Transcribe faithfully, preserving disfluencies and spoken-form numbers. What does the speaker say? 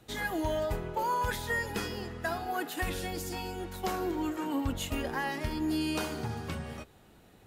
是我不是你，但我却身心投入去爱你。